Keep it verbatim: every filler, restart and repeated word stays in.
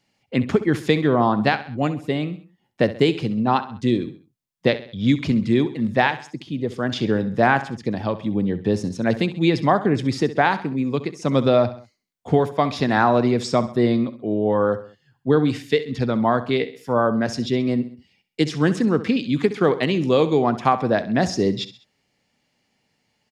and put your finger on that one thing that they cannot do that you can do. And that's the key differentiator. And that's what's going to help you win your business. And I think we as marketers, we sit back and we look at some of the core functionality of something or where we fit into the market for our messaging. And it's rinse and repeat. You could throw any logo on top of that message